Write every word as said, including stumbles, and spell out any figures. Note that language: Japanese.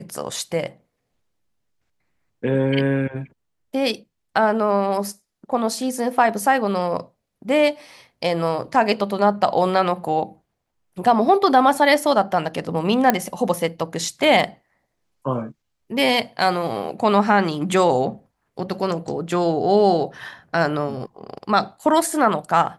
決をして、えー、で、あの、このシーズンファイブ最後ので、あの、ターゲットとなった女の子がもう本当騙されそうだったんだけども、みんなでほぼ説得して、はい。で、あの、この犯人、ジョー、男の子、ジョーを、あの、まあ、殺すなのか、